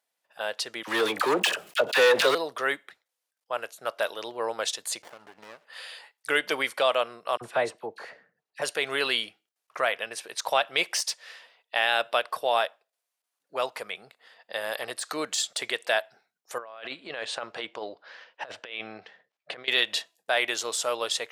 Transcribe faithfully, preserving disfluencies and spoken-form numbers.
uh, to be really good. But the, the little group, one, it's not that little, we're almost at six hundred now, group that we've got on, on Facebook has been really great, and it's it's quite mixed, uh, but quite welcoming, uh, and it's good to get that variety. You know, some people have been committed betas or solo sexual